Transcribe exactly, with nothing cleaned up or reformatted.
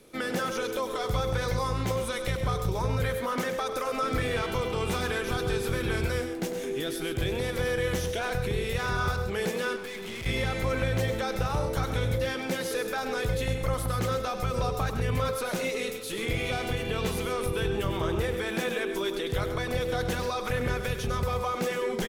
Меня же только Вавилон, музыке поклон, рифмами, патронами я буду заряжать извилины. Если ты не веришь, как и я, от меня беги. Я пули не гадал, как и где мне себя найти. Просто надо было подниматься и идти. Я видел звезды днем, они велели плыть. И как бы не хотела время вечного во мне убить.